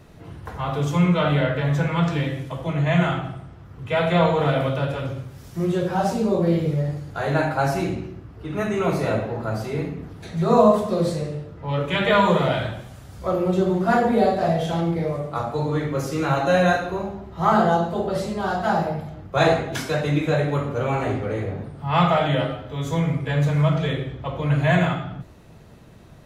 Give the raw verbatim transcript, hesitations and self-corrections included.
हाँ तो सुन कालिया, टेंशन मत ले, अपन है ना। क्या क्या हो रहा है बता चल। मुझे खांसी हो गई है। आइला खांसी? कितने दिनों से आपको खांसी है? दो हफ्तों से। और क्या क्या हो रहा है? और मुझे बुखार भी आता है शाम के वक्त। आपको कोई पसीना आता है रात को? हाँ रात को पसीना आता है। भाई इसका टीबी का रिपोर्ट करवाना ही पड़ेगा। हाँ कालिया तो सुन, टेंशन मत ले, अपन है ना।